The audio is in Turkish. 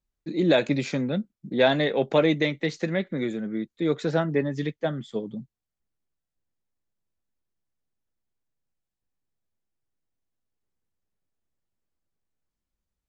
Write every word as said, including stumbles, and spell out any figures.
İlla ki düşündün. Yani o parayı denkleştirmek mi gözünü büyüttü yoksa sen denizcilikten mi soğudun?